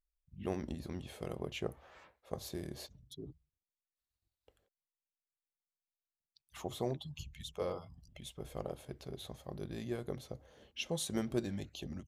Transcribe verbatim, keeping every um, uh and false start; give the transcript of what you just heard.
Ils ont, ils ont mis feu à la voiture. Enfin, c'est, c'est honteux. Je trouve ça honteux qu'ils puissent pas, qu'ils puissent pas faire la fête euh, sans faire de dégâts comme ça. Je pense que c'est même pas des mecs qui aiment le